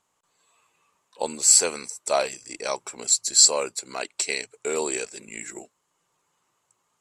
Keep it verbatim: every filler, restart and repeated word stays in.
On the seventh day the alchemists decided to make camp earlier than usual.